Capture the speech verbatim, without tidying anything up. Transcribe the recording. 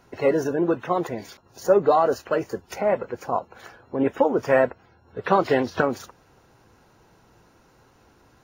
Okay, it is of inward contents. So God has placed a tab at the top. When you pull the tab, the contents don't